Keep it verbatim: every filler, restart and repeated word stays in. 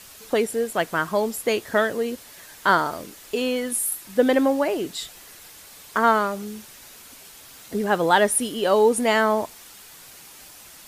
places, like my home state currently, um, is the minimum wage. Um, you have a lot of C E Os now